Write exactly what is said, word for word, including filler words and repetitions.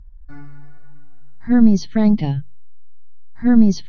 Hermes Franca. Hermes